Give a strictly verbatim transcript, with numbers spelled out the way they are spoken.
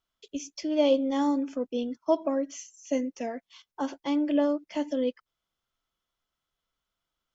It is today known for being Hobart's centre of Anglo-Catholic worship.